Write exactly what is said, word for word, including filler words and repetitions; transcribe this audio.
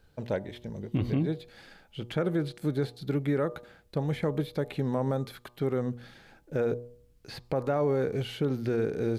Tak, jeśli mogę mhm. powiedzieć, że czerwiec dwudziesty drugi rok to musiał być taki moment, w którym spadały szyldy